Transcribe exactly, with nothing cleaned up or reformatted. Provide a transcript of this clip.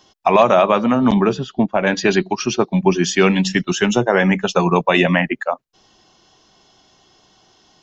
Alhora va donar nombroses conferències i cursos de composició en institucions acadèmiques d'Europa i Amèrica.